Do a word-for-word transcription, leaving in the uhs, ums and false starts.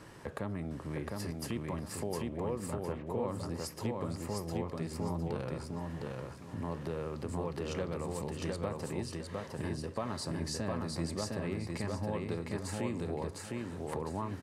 Coming with three point four volt, but of course this three point four volt is not the not the, the voltage level of, of these batteries. And the Panasonic said this battery can hold the three volt for one